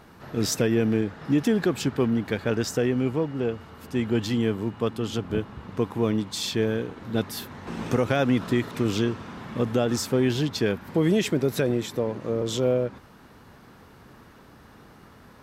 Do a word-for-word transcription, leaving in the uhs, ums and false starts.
Stajemy nie tylko przy pomnikach, ale stajemy w ogóle w tej godzinie W po to, żeby pokłonić się nad prochami tych, którzy oddali swoje życie. Powinniśmy docenić to, że